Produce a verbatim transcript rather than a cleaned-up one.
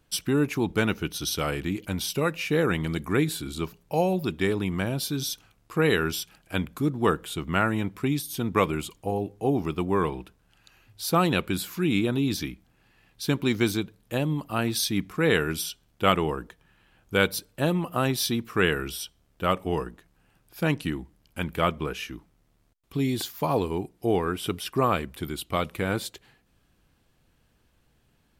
Spiritual Benefit Society and start sharing in the graces of all the daily masses, prayers, and good works of Marian priests and brothers all over the world. Sign up is free and easy. Simply visit M I C prayers dot org. That's M I C prayers dot org. Thank you, and God bless you. Please follow or subscribe to this podcast